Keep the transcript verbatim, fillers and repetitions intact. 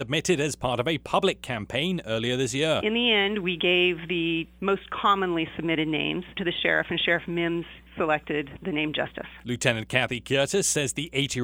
submitted as part of a public campaign earlier this year. In the end, we gave the most commonly submitted names to the sheriff, and Sheriff Mims selected the name Justice. Lieutenant Kathy Curtis says the eighty